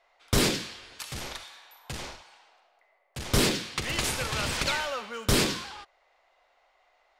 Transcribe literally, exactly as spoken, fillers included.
Mister Rascalo will do.